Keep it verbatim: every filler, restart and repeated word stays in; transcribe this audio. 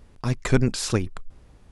I couldn't sleep.